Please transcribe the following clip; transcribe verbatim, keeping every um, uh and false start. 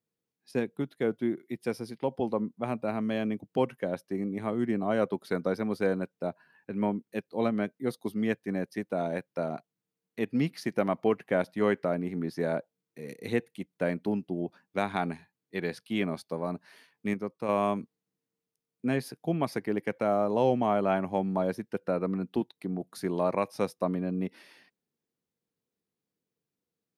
se kytkeytyy itse asiassa sit lopulta vähän tähän meidän niin kuin podcastiin ihan ydinajatukseen tai semmoiseen, että, että me on, että olemme joskus miettineet sitä, että, että miksi tämä podcast joitain ihmisiä hetkittäin tuntuu vähän edes kiinnostavan, niin tota, näissä kummassakin, eli tämä lauma-eläinhomma ja sitten tämä tämmöinen tutkimuksilla ratsastaminen, niin